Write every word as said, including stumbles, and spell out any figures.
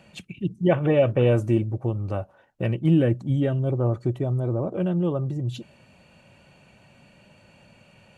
Hiçbir şey siyah veya beyaz değil bu konuda. Yani illa ki iyi yanları da var, kötü yanları da var. Önemli olan bizim için